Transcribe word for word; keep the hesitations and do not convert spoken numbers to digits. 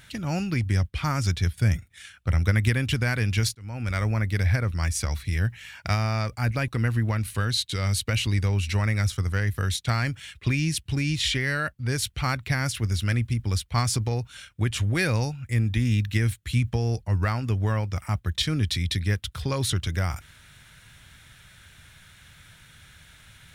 can only be a positive thing. But I'm going to get into that in just a moment. I don't want to get ahead of myself here. Uh, I'd like to welcome everyone first, uh, especially those joining us for the very first time. Please, please share this podcast with as many people as possible, which will indeed give people around the world the opportunity to get closer to God.